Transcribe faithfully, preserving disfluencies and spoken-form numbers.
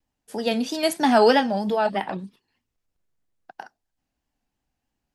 يعني في ناس مهولة الموضوع ده قوي.